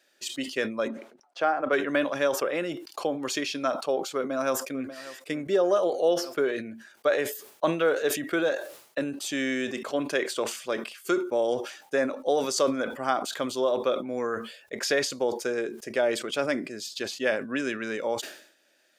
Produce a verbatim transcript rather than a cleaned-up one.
speaking, like chatting about your mental health or any conversation that talks about mental health can can be a little off-putting. But if under if you put it into the context of like football, then all of a sudden it perhaps comes a little bit more accessible to, to guys, which I think is just, yeah, really, really awesome.